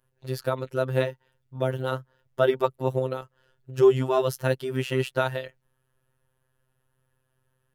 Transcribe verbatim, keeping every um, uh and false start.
जिसका मतलब है बढ़ना, परिपक्व होना, जो युवावस्था की विशेषता है।